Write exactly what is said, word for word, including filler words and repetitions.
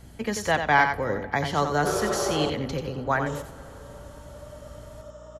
Take a step backward. I shall thus succeed in taking one